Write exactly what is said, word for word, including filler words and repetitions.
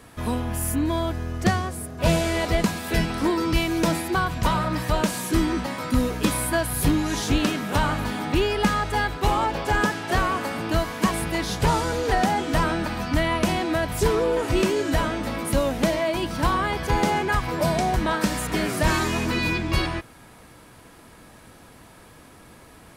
Großmutters Erde für Kuchen, den muss man warm versuchen. Du isst das Sushi wahr, wie lauter Butter da. Du kannst eine Stunde lang, ne immer zu wie lang. So hör ich heute noch Omas Gesang.